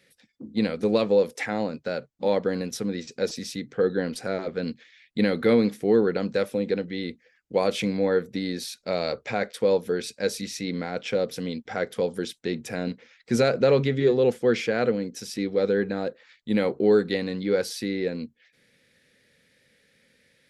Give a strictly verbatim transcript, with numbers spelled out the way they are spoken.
you know, the level of talent that Auburn and some of these S E C programs have. And, you know, going forward, I'm definitely going to be watching more of these uh, Pac twelve versus S E C matchups. I mean, Pac twelve versus Big Ten, because that, that'll give you a little foreshadowing to see whether or not, you know, Oregon and U S C and